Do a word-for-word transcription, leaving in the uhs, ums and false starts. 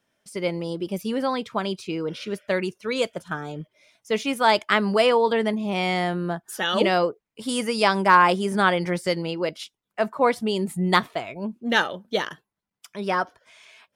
in me because he was only twenty-two and she was thirty-three at the time. So she's like, I'm way older than him. So, you know, he's a young guy. He's not interested in me, which of course means nothing. No. Yeah. Yep.